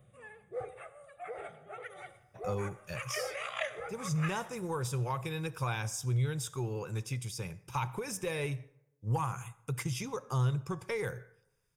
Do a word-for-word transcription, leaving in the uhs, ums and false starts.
O S. There was nothing worse than walking into class when you're in school and the teacher saying, pop quiz day. Why? Because you were unprepared.